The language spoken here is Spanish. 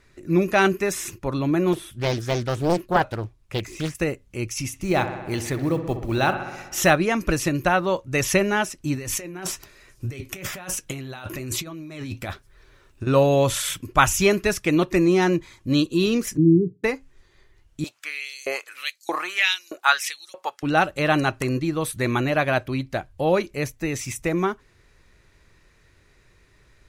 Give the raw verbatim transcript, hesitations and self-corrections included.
Nunca antes, por lo menos desde el dos mil cuatro, que existe, existía el Seguro Popular, se habían presentado decenas y decenas de quejas en la atención médica. Los pacientes que no tenían ni I M S S ni I S S S T E y que recurrían al Seguro Popular eran atendidos de manera gratuita. Hoy este sistema